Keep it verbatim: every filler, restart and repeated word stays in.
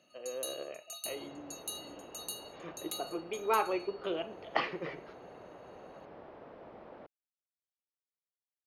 เออไอไอสัตว์มันวิ่งมากเลยกูเขิน